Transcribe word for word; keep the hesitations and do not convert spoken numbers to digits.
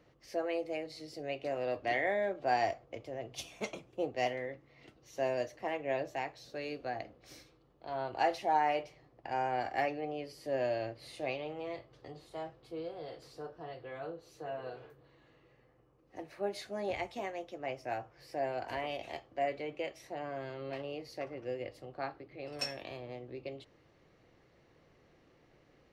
so many things just to make it a little better, but it doesn't get any better. So it's kind of gross, actually, but um, I tried. Uh, I even used uh, straining it and stuff, too, and it's still kind of gross, so unfortunately, I can't make it myself. So I, I did get some money so I could go get some coffee creamer, and we can...